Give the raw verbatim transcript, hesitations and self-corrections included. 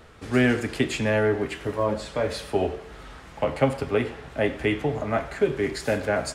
Rear of the kitchen area, which provides space for quite comfortably eight people, and that could be extended out to